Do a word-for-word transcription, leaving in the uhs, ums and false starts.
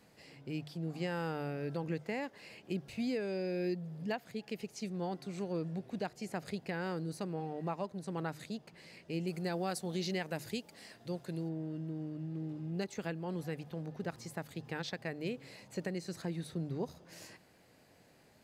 et qui nous vient euh, d'Angleterre. Et puis euh, l'Afrique, effectivement, toujours euh, beaucoup d'artistes africains. Nous sommes en, au Maroc, nous sommes en Afrique et les Gnawa sont originaires d'Afrique. Donc nous, nous, nous, naturellement, nous invitons beaucoup d'artistes africains chaque année. Cette année, ce sera Youssou N'Dour.